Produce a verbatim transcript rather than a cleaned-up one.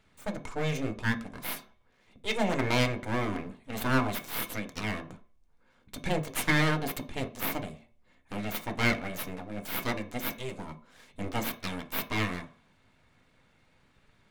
for the Parisian populace, even when a man grown is always the straight Arab. To paint the child is to paint the city, and it is for that reason that we have studied this eagle in this Arab sparrow.